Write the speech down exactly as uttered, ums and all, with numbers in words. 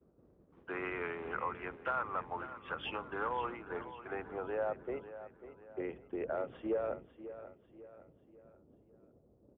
de orientar la movilización de hoy del gremio de A T E este, hacia